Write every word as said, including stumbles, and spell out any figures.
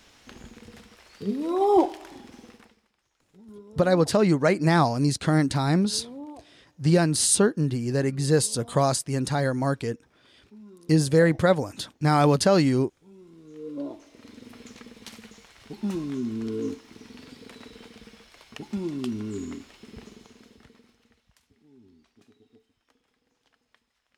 But I will tell you right now, in these current times, the uncertainty that exists across the entire market is very prevalent. Now, I will tell you,